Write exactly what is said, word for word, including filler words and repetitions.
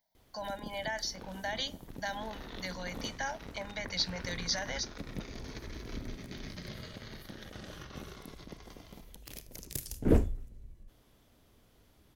Com a mineral secundari damunt de goethita en vetes meteoritzades